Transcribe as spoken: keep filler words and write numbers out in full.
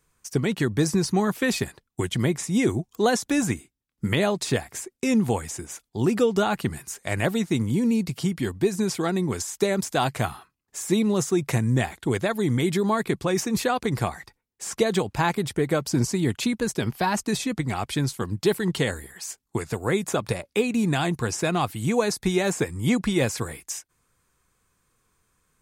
to make your business more efficient, which makes you less busy. Mail checks, invoices, legal documents, and everything you need to keep your business running with Stamps dot com. Seamlessly connect with every major marketplace and shopping cart. Schedule package pickups and see your cheapest and fastest shipping options from different carriers, with rates up to eighty-nine percent off U S P S and U P S rates.